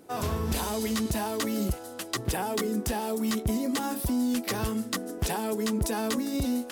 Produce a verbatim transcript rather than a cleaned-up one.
Tawi tawi, tawi tawi imafika. Tawi tawi,